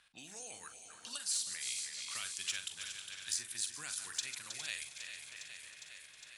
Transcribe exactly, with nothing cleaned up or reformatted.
"Lord, bless me," cried the gentleman, as if his breath were taken away.